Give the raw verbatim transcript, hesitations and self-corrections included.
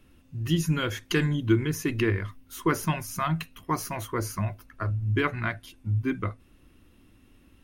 dix-neuf Camille de Mességuer, soixante-cinq, trois cent soixante à Bernac-Debat